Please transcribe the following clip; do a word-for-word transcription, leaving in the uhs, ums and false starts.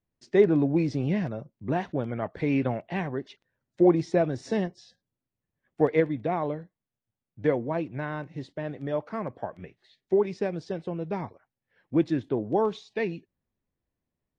state of Louisiana, black women are paid on average forty-seven cents for every dollar their white non-Hispanic male counterpart makes. forty-seven cents on the dollar, which is the worst state